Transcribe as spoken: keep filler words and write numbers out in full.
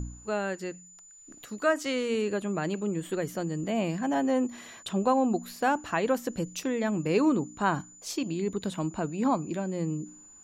이제 두 가지가 좀 많이 본 뉴스가 있었는데 하나는 정광훈 목사 바이러스 배출량 매우 높아 십이 일부터 전파 위험이라는